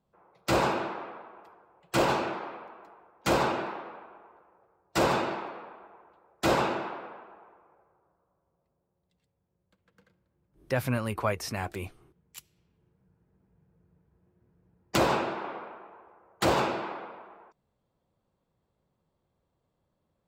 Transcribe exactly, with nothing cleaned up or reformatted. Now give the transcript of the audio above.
Definitely quite snappy.